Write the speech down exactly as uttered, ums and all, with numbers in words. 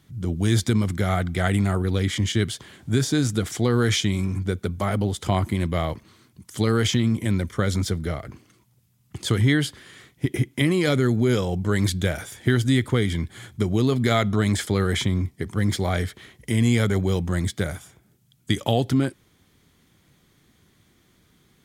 the wisdom of God guiding our relationships. This is the flourishing that the Bible is talking about, flourishing in the presence of God. So here's any other will brings death. Here's the equation. The will of God brings flourishing. It brings life. Any other will brings death. The ultimate